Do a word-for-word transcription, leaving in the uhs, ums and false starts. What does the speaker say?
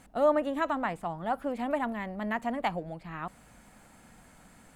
เออมันกินข้าวตอนบ่ายสองแล้วคือฉันไปทำงานมันนัดฉันตั้งแต่หกโมงเช้า